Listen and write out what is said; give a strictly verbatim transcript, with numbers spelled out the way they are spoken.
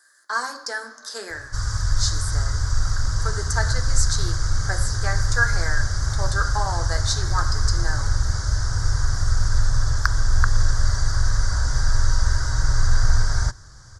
I don't care, she said, for the touch of his cheek pressed against her hair told her all that she wanted to know.